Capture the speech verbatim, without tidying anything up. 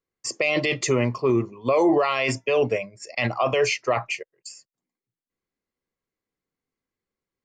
expanded to include low-rise buildings and other structures.